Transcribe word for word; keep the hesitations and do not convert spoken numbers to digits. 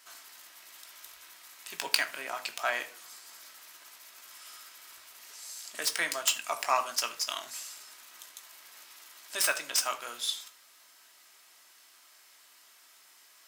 people can't really occupy it. It's pretty much a province of its own. At least I think that's how it goes.